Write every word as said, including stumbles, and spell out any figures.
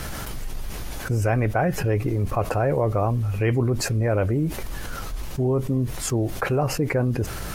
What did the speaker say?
Seine Beiträge im Parteiorgan Revolutionärer Weg wurden zu Klassikern des